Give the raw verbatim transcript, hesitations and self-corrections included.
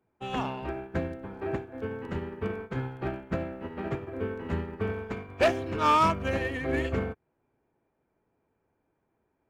Hey, no, baby.